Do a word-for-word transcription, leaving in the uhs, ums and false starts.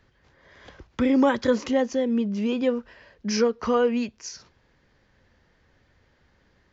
прямая трансляция медведев джокович